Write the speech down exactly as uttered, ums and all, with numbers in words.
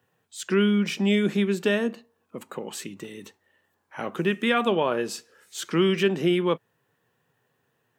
Scrooge knew he was dead? Of course he did. How could it be otherwise? Scrooge and he were